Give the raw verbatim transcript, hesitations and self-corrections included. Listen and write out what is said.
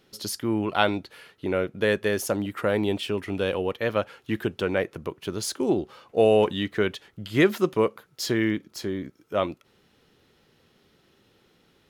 to school and, you know, there there's some Ukrainian children there or whatever, you could donate the book to the school, or you could give the book to to um